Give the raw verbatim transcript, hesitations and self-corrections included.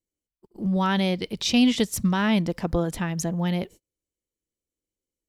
wanted, it changed its mind a couple of times on when it